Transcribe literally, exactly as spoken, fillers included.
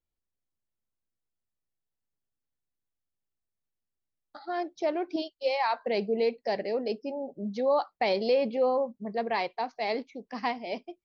हाँ चलो ठीक है, आप रेगुलेट कर रहे हो, लेकिन जो पहले जो मतलब रायता फैल चुका है